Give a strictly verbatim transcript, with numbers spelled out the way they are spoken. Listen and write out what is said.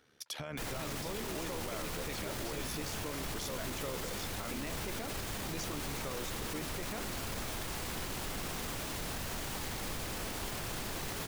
turn it down. The volume control pickup. So this volume control controls our net pickup. This one controls the bridge pickup.